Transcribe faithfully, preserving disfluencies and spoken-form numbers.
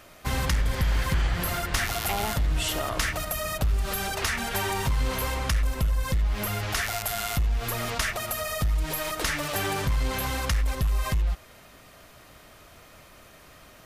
Action.